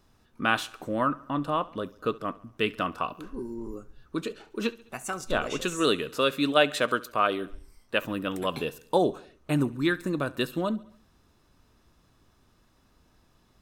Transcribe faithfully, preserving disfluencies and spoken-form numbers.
mashed corn on top, like cooked on, baked on top. Ooh. Which, which is, that sounds delicious. Yeah, which is really good. So if you like shepherd's pie, you're definitely going to love this. Oh, and the weird thing about this one,